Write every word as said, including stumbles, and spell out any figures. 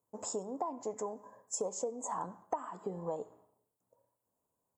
平淡之中却深藏大韵味。